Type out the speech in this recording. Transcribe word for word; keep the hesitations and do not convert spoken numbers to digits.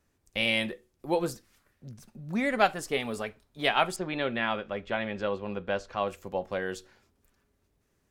And what was weird about this game was, like, yeah, obviously we know now that, like, Johnny Manziel was one of the best college football players